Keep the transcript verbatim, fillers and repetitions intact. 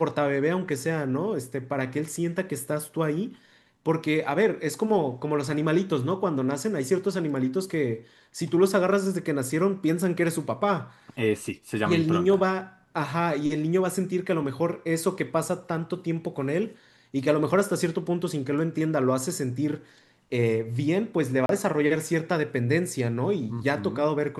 portabebé, aunque sea, ¿no? Este, para que él sienta que estás tú ahí. Porque, a ver, es como, como los animalitos, ¿no? Cuando nacen, hay ciertos animalitos que si tú los agarras desde que nacieron, piensan que eres su papá. Eh, sí, se llama Y el niño impronta. va, ajá, y el niño va a sentir que a lo mejor eso que pasa tanto tiempo con él y que a lo mejor hasta cierto punto sin que él lo entienda lo hace sentir eh, bien, pues le va a desarrollar cierta dependencia, ¿no? Y ya ha Ujú. tocado ver